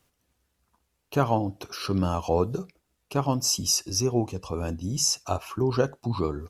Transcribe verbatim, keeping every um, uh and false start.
quarante chemin Rode, quarante-six, zéro quatre-vingt-dix à Flaujac-Poujols